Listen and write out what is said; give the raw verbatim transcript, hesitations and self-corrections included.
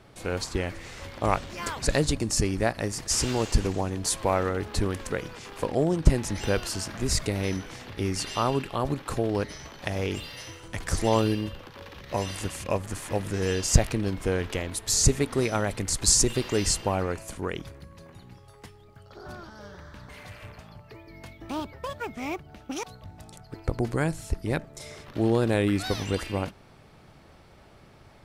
first, yeah. Alright, so as you can see, that is similar to the one in Spyro two and three. For all intents and purposes, this game is, I would I would call it a a clone of the of the of the second and third game. Specifically, I reckon specifically Spyro three. With bubble breath, yep. We'll learn how to use bubble breath right